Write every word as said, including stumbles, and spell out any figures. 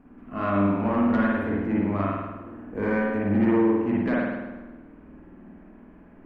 en montrant effectivement une vidéo qui date